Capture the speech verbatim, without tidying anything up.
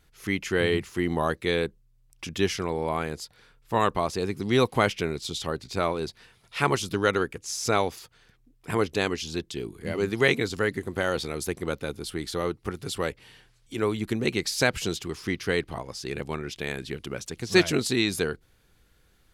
free trade, free market, traditional alliance, foreign policy. I think the real question, it's just hard to tell, is how much is the rhetoric itself, how much damage does it do? I mean, the Reagan is a very good comparison. I was thinking about that this week. So I would put it this way. You know, you can make exceptions to a free trade policy, and everyone understands you have domestic constituencies. Right. They're